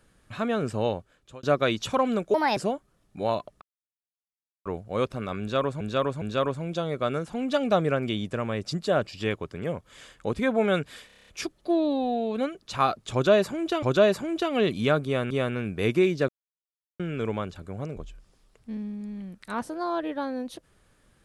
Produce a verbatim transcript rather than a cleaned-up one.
하면서 저자가 이 철없는 꼬마에서 뭐 어엿한 남자로 성자로 성자로 성장해가는 성장담이라는 게 이 드라마의 진짜 주제거든요. 어떻게 보면 축구는 자, 저자의 성장 저자의 성장을 이야기하는 매개이자 으로만 작용하는 거죠. 음, 아스널이라는 축